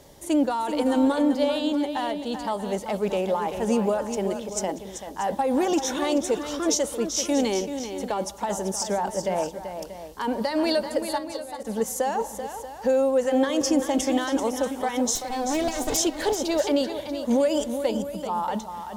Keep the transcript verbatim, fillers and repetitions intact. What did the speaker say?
Seeing God in the mundane uh, details of his everyday life as he worked in the kitchen, uh, by really trying to consciously tune in to God's presence throughout the day. Um, then we looked at Sainte of Lisieux, who was a nineteenth century nun, also French, and realized that she couldn't do any great thing for God,